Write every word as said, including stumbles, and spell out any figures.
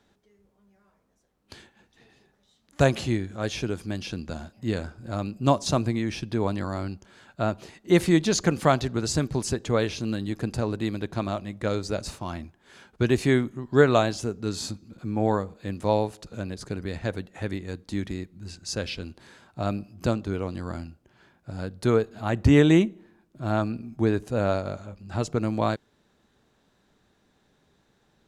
Thank you. I should have mentioned that. Yeah, um, not something you should do on your own. Uh, if you're just confronted with a simple situation and you can tell the demon to come out and it goes, that's fine. But if you realize that there's more involved and it's going to be a heavy, heavier duty session, um, don't do it on your own. Uh, do it ideally um, with uh, husband and wife.